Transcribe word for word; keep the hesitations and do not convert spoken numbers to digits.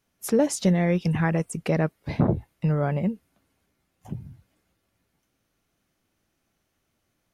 It's less generic and harder to get up and running.